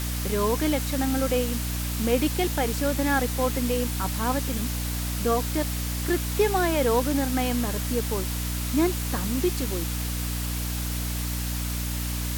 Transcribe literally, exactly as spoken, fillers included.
രോഗലക്ഷണങ്ങളുടെയും medical പരിശോധനാ റിപ്പോർട്ടിന്റെയും അഭാവത്തിലും doctor കൃത്യമായ രോഗനിർണയം നടത്തിയപ്പോൾ ഞാൻ സ്തംഭിച്ചുപോയി.